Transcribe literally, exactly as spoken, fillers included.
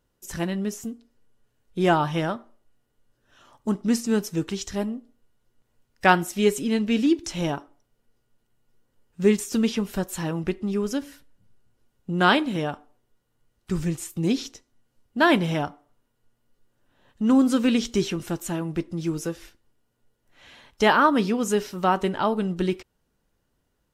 trennen müssen? Ja, Herr. Und müssen wir uns wirklich trennen? Ganz wie es Ihnen beliebt, Herr. Willst du mich um Verzeihung bitten, Josef? Nein, Herr. Du willst nicht? Nein, Herr. Nun, so will ich dich um Verzeihung bitten, Josef. Der arme Josef war den Augenblick